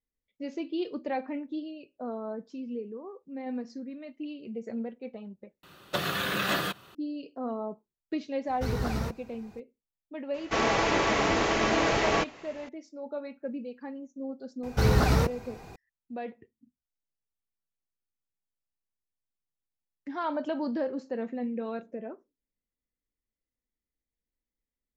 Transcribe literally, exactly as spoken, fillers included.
जैसे कि उत्तराखंड की ही चीज ले लो। मैं मसूरी में थी दिसंबर के टाइम पे, कि अ, पिछले साल दिसंबर के टाइम पे। बट वही था कि वेट कर रहे थे स्नो का, वेट कभी देखा नहीं स्नो, तो स्नो का वेट कर रहे थे। बट हाँ, मतलब उधर उस तरफ लंडौर तरफ।